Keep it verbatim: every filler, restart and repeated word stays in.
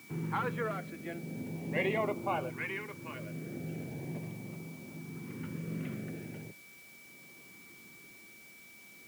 How's your oxygen? Radio to pilot. Radio to pilot.